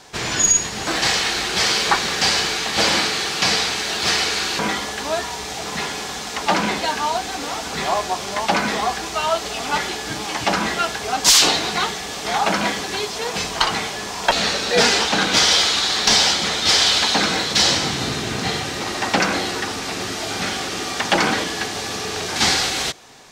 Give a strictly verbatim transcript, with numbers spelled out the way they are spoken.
Machen wir auch aufgebaut. Ich habe die pünktlich gemacht. Ja, hast du das gemacht? Ja, hast du welche?